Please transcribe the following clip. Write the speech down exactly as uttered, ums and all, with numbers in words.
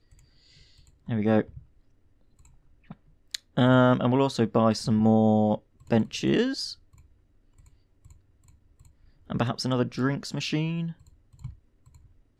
There we go. Um, and we'll also buy some more benches. And perhaps another drinks machine.